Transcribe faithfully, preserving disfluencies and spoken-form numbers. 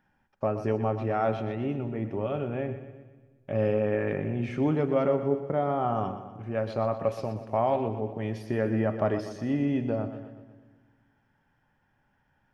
fazer uma viagem aí no meio do ano, né? É, em julho agora eu vou para viajar lá para São Paulo, vou conhecer ali Aparecida,